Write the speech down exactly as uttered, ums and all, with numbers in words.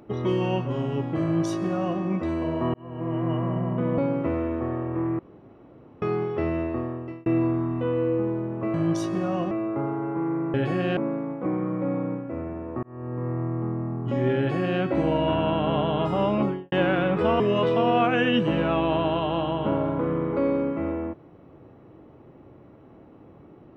何不相长？不相约月光连河海洋，